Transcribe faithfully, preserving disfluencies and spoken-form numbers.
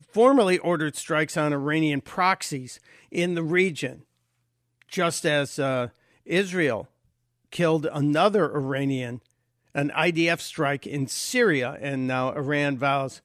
formally ordered strikes on Iranian proxies in the region, just as uh, Israel killed another Iranian, an I D F strike in Syria, and now Iran vows